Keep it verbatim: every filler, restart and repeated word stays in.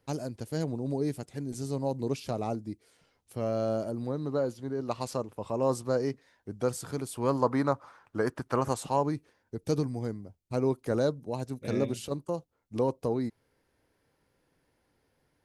حلقه انت فاهم، ونقوموا ايه فاتحين الازازه ونقعد نرش على العيال دي. فالمهم بقى يا زميلي ايه اللي حصل، فخلاص بقى ايه الدرس خلص ويلا بينا. لقيت الثلاثه اصحابي ابتدوا المهمه، حلو الكلام، واحد فيهم كان لابس ايه. الشنطه اللي هو الطويل.